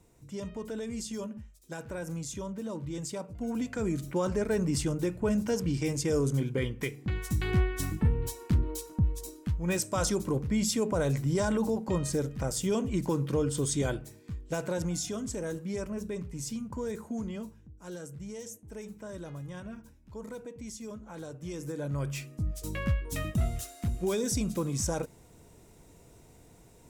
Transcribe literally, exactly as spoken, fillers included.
Tiempo Televisión, la transmisión de la audiencia pública virtual de rendición de cuentas vigencia dos mil veinte. Un espacio propicio para el diálogo, concertación y control social. La transmisión será el viernes veinticinco de junio a las diez treinta de la mañana, con repetición a las diez de la noche. Puedes sintonizar